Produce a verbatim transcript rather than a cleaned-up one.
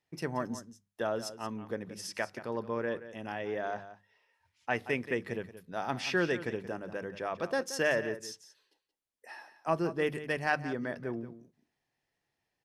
Tim Hortons does, I'm going to be skeptical about it, and I, uh, I think they could have. I'm sure they could have done a better job. But that said, it's although they'd they'd have the Amer the